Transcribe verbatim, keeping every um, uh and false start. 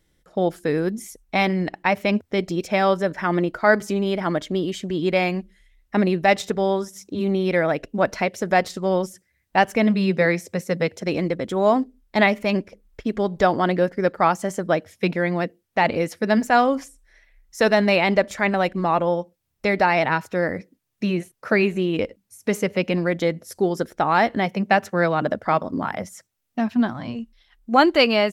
whole foods. And I think the details of how many carbs you need, how much meat you should be eating, how many vegetables you need, or like what types of vegetables, that's going to be very specific to the individual. And I think people don't want to go through the process of like figuring what that is for themselves. So then they end up trying to like model their diet after these crazy, specific and rigid schools of thought. And I think that's where a lot of the problem lies. Definitely. One thing is,